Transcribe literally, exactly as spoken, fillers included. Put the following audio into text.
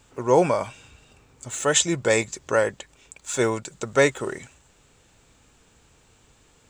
aroma of freshly baked bread filled the bakery.